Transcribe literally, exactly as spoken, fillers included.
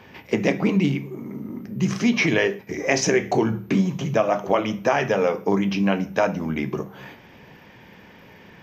ed è quindi difficile essere colpiti dalla qualità e dalla originalità di un libro.